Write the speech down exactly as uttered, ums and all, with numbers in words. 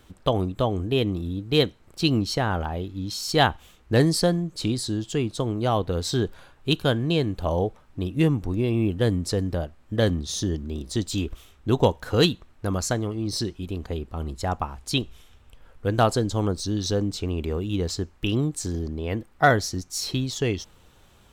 动一动，练一练，静下来一下。人生其实最重要的是一个念头，你愿不愿意认真的认识你自己？如果可以，那么善用运势一定可以帮你加把劲。轮到正冲的值日生，请你留意的是丙子年二十七岁